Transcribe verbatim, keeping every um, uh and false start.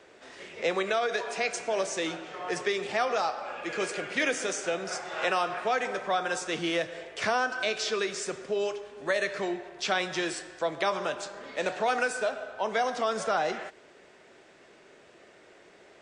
And we know that tax policy is being held up because computer systems, and I'm quoting the Prime Minister here, can't actually support radical changes from government. And the Prime Minister, on Valentine's Day,